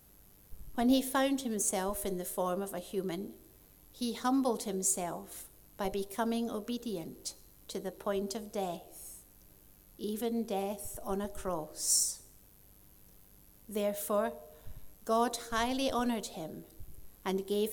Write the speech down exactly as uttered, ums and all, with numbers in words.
When he found himself in the form of a human, he humbled himself by becoming obedient to the point of death, even death on a cross. Therefore, God highly honored him and gave